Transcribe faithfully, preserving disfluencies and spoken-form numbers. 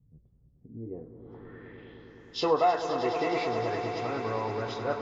Again. So we're back from vacation. We had a good time. We're all rested up.